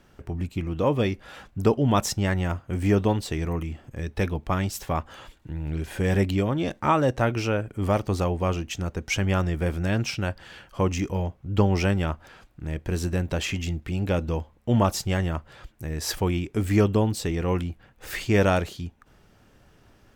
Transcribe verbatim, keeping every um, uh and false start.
Republiki Ludowej do umacniania wiodącej roli tego państwa w regionie, ale także warto zauważyć na te przemiany wewnętrzne. Chodzi o dążenia prezydenta Xi Jinpinga do umacniania swojej wiodącej roli w hierarchii